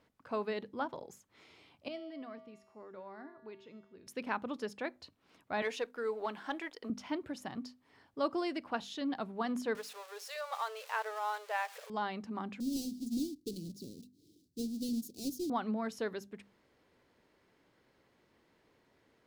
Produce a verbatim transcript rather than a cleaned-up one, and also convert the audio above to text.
COVID levels. In the Northeast Corridor, which includes the Capital District, ridership grew one hundred ten percent. Locally, the question of when service will resume on the Adirondack line to Montreal has not been answered. Residents also want more service between